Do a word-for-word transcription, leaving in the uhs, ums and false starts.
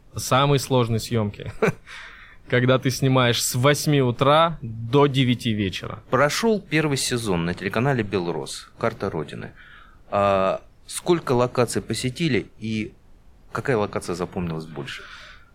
самой сложной съемки. Когда ты снимаешь с восьми утра до девяти вечера. Прошел первый сезон на телеканале «Белрос», «Карта Родины». А сколько локаций посетили и какая локация запомнилась больше?